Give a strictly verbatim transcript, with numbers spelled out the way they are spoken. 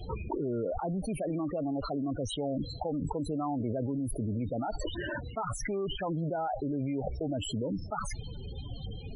euh, additifs alimentaires dans notre alimentation contenant des agonistes du glutamate, parce que candida et levure au maximum, parce que